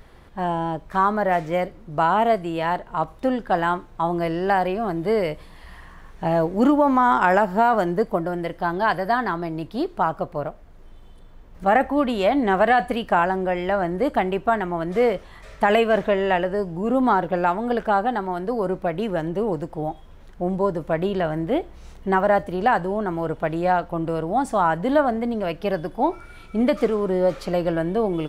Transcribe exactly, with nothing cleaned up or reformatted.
காமராஜர், பாரதியார், அப்துல் கலாம் அவங்க எல்லாரையும் வந்து உருவமாக அழகாக வந்து கொண்டு வந்திருக்காங்க. அதை தான் நாம் இன்றைக்கி பார்க்க போகிறோம். வரக்கூடிய நவராத்திரி காலங்களில் வந்து கண்டிப்பாக நம்ம வந்து தலைவர்கள் அல்லது குருமார்கள் அவங்களுக்காக நம்ம வந்து ஒரு படி வந்து ஒதுக்குவோம். ஒம்பது படியில் வந்து நவராத்திரியில் அதுவும் நம்ம ஒரு படியாக கொண்டு வருவோம். ஸோ அதில் வந்து நீங்கள் வைக்கிறதுக்கும் இந்த திருவுருவச் சிலைகள் வந்து உங்களுக்கு